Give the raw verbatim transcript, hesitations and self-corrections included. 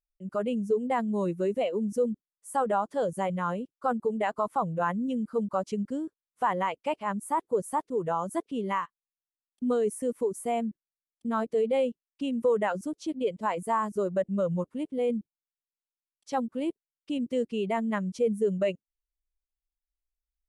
có Đinh Dũng đang ngồi với vẻ ung dung, sau đó thở dài nói, con cũng đã có phỏng đoán nhưng không có chứng cứ, vả lại cách ám sát của sát thủ đó rất kỳ lạ. Mời sư phụ xem. Nói tới đây, Kim Vô Đạo rút chiếc điện thoại ra rồi bật mở một clip lên. Trong clip, Kim Tư Kỳ đang nằm trên giường bệnh.